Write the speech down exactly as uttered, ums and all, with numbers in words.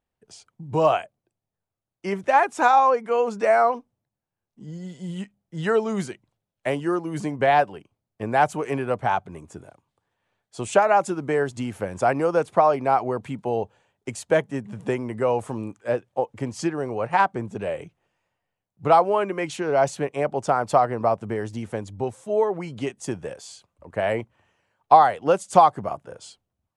But if that's how it goes down, y- you're losing, and you're losing badly. And that's what ended up happening to them. So shout out to the Bears defense. I know that's probably not where people expected the thing to go from uh, considering what happened today. But I wanted to make sure that I spent ample time talking about the Bears defense before we get to this, okay? All right, let's talk about this.